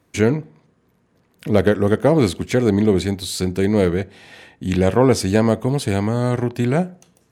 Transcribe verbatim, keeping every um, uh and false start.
La que, lo que acabamos de escuchar de mil novecientos sesenta y nueve, y la rola se llama, ¿cómo se llama, Rutila?